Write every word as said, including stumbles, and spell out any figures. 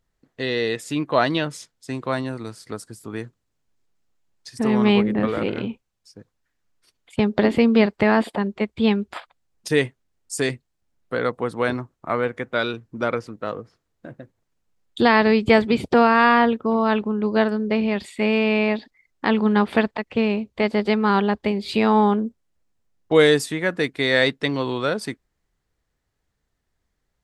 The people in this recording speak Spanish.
Eh, cinco años, cinco años los, los que estudié. Sí, estuvo un poquito Tremendo, larga. sí. Sí, Siempre se invierte bastante tiempo. sí, sí. Pero pues bueno, a ver qué tal da resultados. Claro, ¿y ya has visto algo, algún lugar donde ejercer, alguna oferta que te haya llamado la atención? Pues fíjate que ahí tengo dudas y